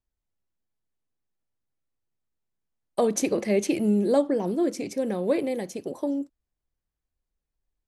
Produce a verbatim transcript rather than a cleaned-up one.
Ờ chị cũng thế, chị lâu lắm rồi chị chưa nấu ấy nên là chị cũng không